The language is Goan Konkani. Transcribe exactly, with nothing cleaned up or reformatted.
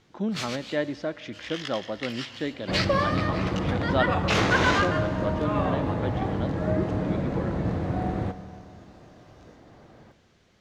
देखून हांवें त्या दिसाक शिक्षक जावपाचो निश्चय केलो आनी हांव शिक्षक जालों आनी तो म्हत्वाचो निर्णय म्हाका जिवनांत खूब उपयोगी पडलो.